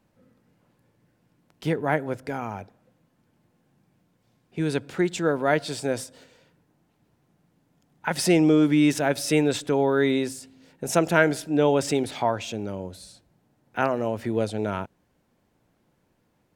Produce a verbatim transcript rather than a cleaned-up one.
Get right with God. He was a preacher of righteousness. I've seen movies, I've seen the stories, and sometimes Noah seems harsh in those. I don't know if he was or not.